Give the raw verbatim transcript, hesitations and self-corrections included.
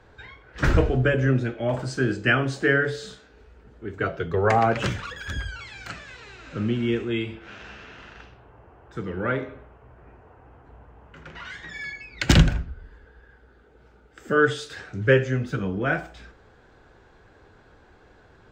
A couple bedrooms and offices downstairs. We've got the garage immediately to the right. First bedroom to the left.